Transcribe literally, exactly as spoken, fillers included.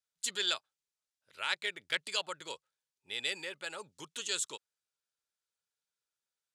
పిచ్చి పిల్ల! ర్యాకెట్ గట్టిగా పట్టుకో. నేనేం నేర్పానో గుర్తు చేసుకో.